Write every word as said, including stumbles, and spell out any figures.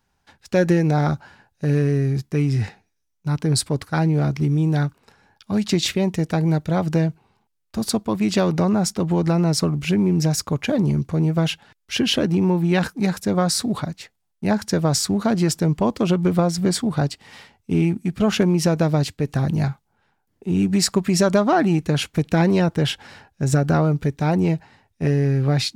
Wtedy na, tej, na tym spotkaniu ad limina Ojciec Święty tak naprawdę to, co powiedział do nas, to było dla nas olbrzymim zaskoczeniem, ponieważ przyszedł i mówi, ja, ja chcę was słuchać. Ja chcę was słuchać, jestem po to, żeby was wysłuchać. I, i proszę mi zadawać pytania. I biskupi zadawali też pytania, też zadałem pytanie, właśnie